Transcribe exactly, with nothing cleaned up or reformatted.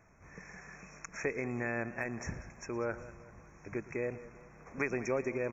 fitting um, end to a, a good game. Really enjoyed the game.